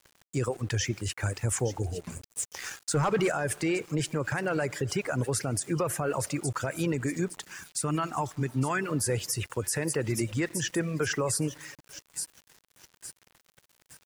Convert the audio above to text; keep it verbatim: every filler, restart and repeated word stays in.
ihre Unterschiedlichkeit hervorgehoben. So habe die AfD nicht nur keinerlei Kritik an Russlands Überfall auf die Ukraine geübt, sondern auch mit neunundsechzig Prozent der Delegiertenstimmen beschlossen,